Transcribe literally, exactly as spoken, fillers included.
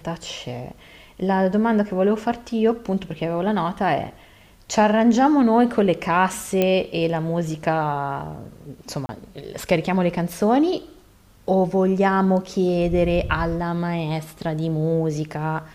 touch. La domanda che volevo farti io, appunto perché avevo la nota, è: ci arrangiamo noi con le casse e la musica, insomma, scarichiamo le canzoni, o vogliamo chiedere alla maestra di musica